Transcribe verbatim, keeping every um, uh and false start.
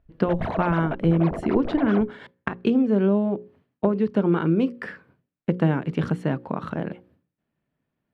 בתוך המציאות שלנו, האם זה לא עוד יותר מעמיק את, ה, את יחסי הכוח האלה?